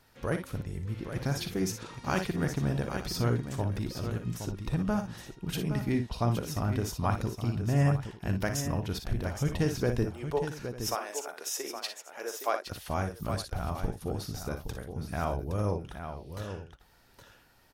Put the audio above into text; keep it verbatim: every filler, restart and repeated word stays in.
break from the immediate catastrophes, I can recommend an episode from the eleventh of September, which I interviewed climate scientist Michael E. Mann and vaccinologist Peter Hotez about their new book, Science Under Siege, How to Fight the Five Most Powerful Forces That Threaten Our World.